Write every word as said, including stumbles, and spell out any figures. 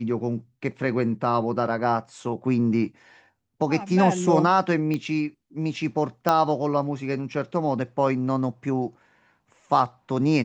con- che frequentavo da ragazzo, quindi un Ah, pochettino ho bello. suonato e mi ci, mi ci portavo con la musica in un certo modo e poi non ho più fatto niente.